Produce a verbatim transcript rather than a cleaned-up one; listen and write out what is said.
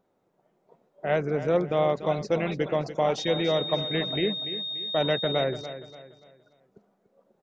As a result, the consonant becomes partially or completely palatalized.